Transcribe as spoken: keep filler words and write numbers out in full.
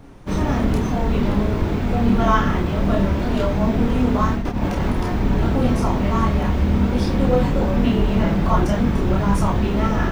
ขนาดมีโควิดกูมีเวลาอ่านเยอะกว่าน้องตั้งเยอะเพราะกูได้อยู่บ้านแล้วกูยังสอบไม่ได้เลยอะไม่คิดดูว่าถ้าเกิดว่าปีนี้แบบก่อนจะถึงเวลาสอบปีหน้า